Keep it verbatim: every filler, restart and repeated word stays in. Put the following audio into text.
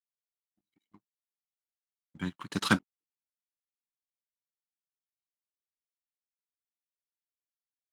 Bah, écoute, à très